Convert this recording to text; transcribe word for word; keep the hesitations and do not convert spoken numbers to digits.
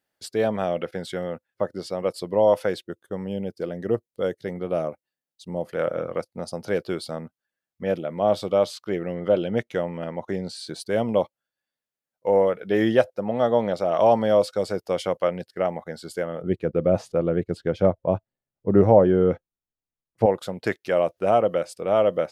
system här. Och det finns ju faktiskt en rätt så bra Facebook-community eller en grupp kring det där som har flera, rätt, nästan tre tusen medlemmar. Så där skriver de väldigt mycket om maskinsystem då. Och det är ju jättemånga gånger så här, ja men jag ska sitta och köpa ett nytt grävmaskinsystem, vilket är bäst eller vilket ska jag köpa. Och du har ju folk som tycker att det här är bäst och det här är bäst